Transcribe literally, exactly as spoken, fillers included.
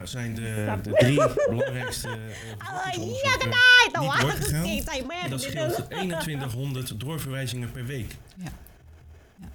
zijn de, de drie belangrijkste uh, niet doorgegaan. En dat scheelt eenentwintighonderd doorverwijzingen per week. Ja.